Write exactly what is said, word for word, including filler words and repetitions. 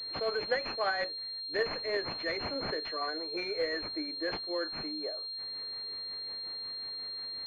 So this next slide, this is Jason Citron. He is the Discord C E O.